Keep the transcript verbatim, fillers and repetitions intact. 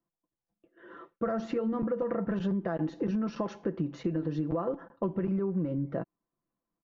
Però si el nombre dels representants és no sols petit sinó desigual, el perill augmenta.